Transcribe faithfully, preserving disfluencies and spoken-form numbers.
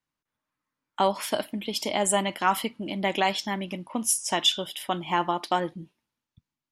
Auch veröffentlichte er seine Grafiken in der gleichnamigen Kunstzeitschrift von Herwarth Walden.